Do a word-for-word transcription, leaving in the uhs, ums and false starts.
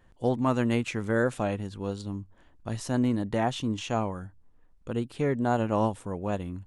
Old Mother Nature verified his wisdom by sending a dashing shower, but he cared not at all for a wetting.